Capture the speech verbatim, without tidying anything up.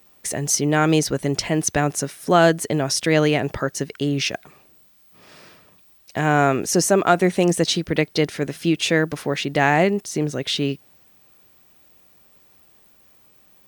and tsunamis with intense bouts of floods in Australia and parts of Asia. Um, so some other things that she predicted for the future before she died, seems like she